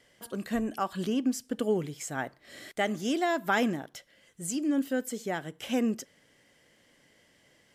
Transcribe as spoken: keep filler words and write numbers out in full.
und können auch lebensbedrohlich sein. Daniela Weinert, siebenundvierzig Jahre, kennt